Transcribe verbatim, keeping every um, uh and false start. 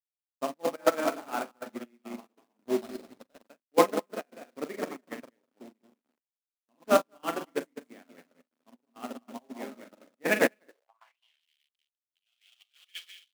സംഭവപരമായ ആൾക്കാർ പ്രതികരണം കേട്ടപ്പോൾ നമുക്ക് നാട് വികസിക്കുകയാണ് വേണ്ടത്, നമുക്ക് നാട് നന്നാവുകയാണ് വേണ്ടത്. ജനങ്ങൾ